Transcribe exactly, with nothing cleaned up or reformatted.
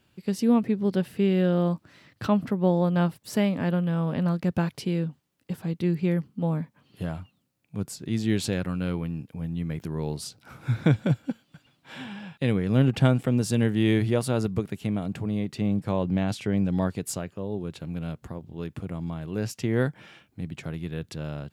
because you want people to feel comfortable enough saying, I don't know, and I'll get back to you if I do hear more. Yeah. Well, it's easier to say I don't know when, when you make the rules. Anyway, learned a ton from this interview. He also has a book that came out in twenty eighteen called Mastering the Market Cycle, which I'm going to probably put on my list here. Maybe try to get it uh,